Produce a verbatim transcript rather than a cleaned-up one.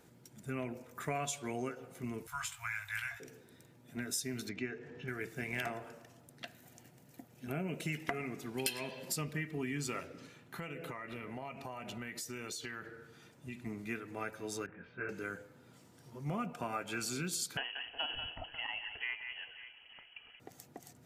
Then I'll cross roll it from the first way I did it, and it seems to get everything out. And I don't keep doing it with the roller. Some people use a credit card. Mod Podge makes this here. You can get it at Michael's, like I said there. What Mod Podge is, is just kind of